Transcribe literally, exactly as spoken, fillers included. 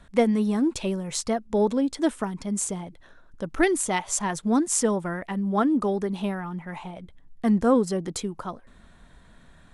Then the young tailor stepped boldly to the front and said, "The princess has one silver and one golden hair on her head, and those are the two colors."